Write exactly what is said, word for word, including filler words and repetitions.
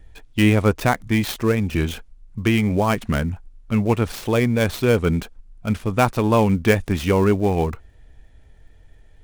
Ye have attacked these strangers, being white men, and would have slain their servant, and for that alone death is your reward.